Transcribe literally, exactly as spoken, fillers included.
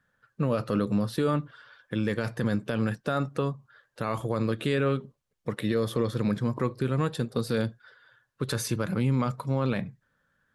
no gasto en locomoción, el desgaste mental no es tanto, trabajo cuando quiero, porque yo suelo ser mucho más productivo en la noche, entonces, pucha, sí, para mí es más cómodo online.